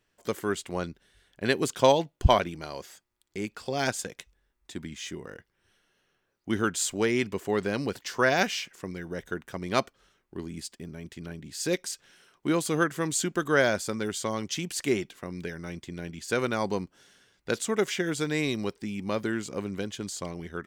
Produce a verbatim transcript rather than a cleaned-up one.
the first one, and it was called Potty Mouth, a classic, to be sure. We heard Suede before them with Trash from their record Coming Up, released in nineteen ninety-six. We also heard from Supergrass and their song Cheapskate from their nineteen ninety-seven album that sort of shares a name with the Mothers of Invention song we heard